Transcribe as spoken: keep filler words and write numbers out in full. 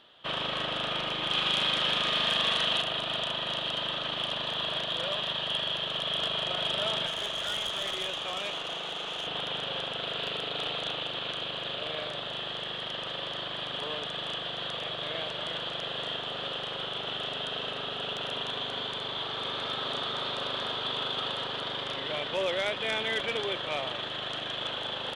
Pull it right down there to the wood pile.